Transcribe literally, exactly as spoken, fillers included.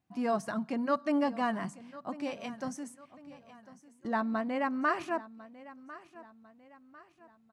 Dios, aunque no tenga ganas. Ok, entonces la manera más rápida